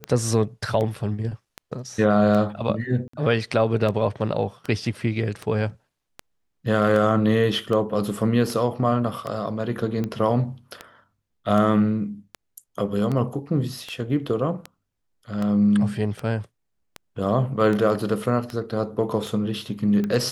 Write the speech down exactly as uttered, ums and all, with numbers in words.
das ist so ein Traum von mir. Das, Ja, ja, aber, nee. aber ich glaube, da braucht man auch richtig viel Geld vorher. Ja, ja, nee, ich glaube, also von mir ist auch mal nach äh, Amerika gehen Traum. Ähm, aber ja, mal gucken, wie es sich ergibt, oder? Auf Ähm, jeden Fall. ja, weil der, also der Freund hat gesagt, er hat Bock auf so einen richtigen